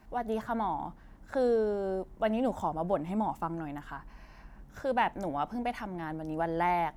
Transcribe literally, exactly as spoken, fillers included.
สวัสดีค่ะหมอคือวันนี้หนูขอมาบ่นให้หมอฟังหน่อยนะคะคือแบบหนูเพิ่งไปทำงานวันนี้วันแรก